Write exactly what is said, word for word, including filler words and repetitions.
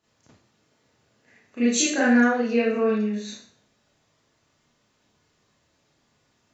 включи канал евроньюс